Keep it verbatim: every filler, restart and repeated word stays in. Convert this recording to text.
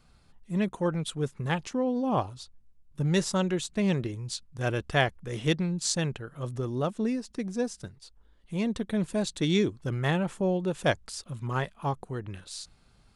in accordance with natural laws, the misunderstandings that attack the hidden center of the loveliest existence, and to confess to you the manifold effects of my awkwardness.